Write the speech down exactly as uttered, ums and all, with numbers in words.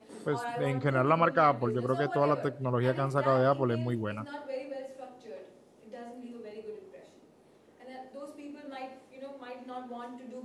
Pues en general la marca Apple, yo creo que toda la tecnología que han sacado de Apple es muy buena. not very well structured, it doesn't leave a very good impression. And uh, those people might, you know, might not want to do